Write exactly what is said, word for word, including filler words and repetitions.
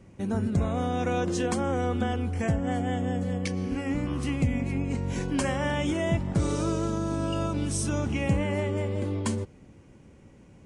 넌 멀어져만 가는지 나의 꿈속에